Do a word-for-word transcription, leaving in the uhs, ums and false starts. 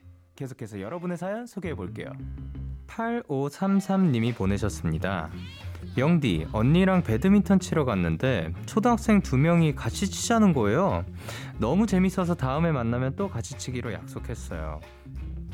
계속해서 여러분의 사연 소개해 볼게요. 팔오삼삼 님이 보내셨습니다. 영디, 언니랑 배드민턴 치러 갔는데 초등학생 두 명이 같이 치자는 거예요. 너무 재밌어서 다음에 만나면 또 같이 치기로 약속했어요.